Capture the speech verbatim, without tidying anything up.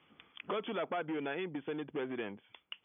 Godswill Akpabio na him be Senate president.